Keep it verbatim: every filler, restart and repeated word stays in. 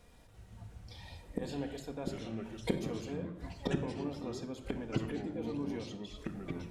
És en aquesta tasca que Chaucer rep algunes de les seves primeres crítiques elogioses.